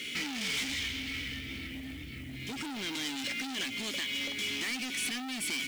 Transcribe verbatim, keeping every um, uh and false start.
僕の名前は福村浩太、大学さんねん生。